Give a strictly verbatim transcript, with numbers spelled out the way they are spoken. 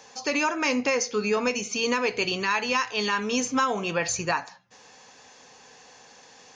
Posteriormente estudió medicina veterinaria en la misma universidad.